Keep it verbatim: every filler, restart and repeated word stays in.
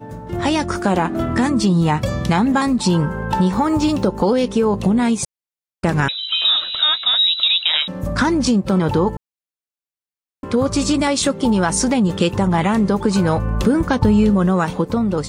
早くから漢人や南蛮人、日本人と交易を行いだが、漢人との同統治時代初期にはすでにケタガラン独自の文化というものはほとんど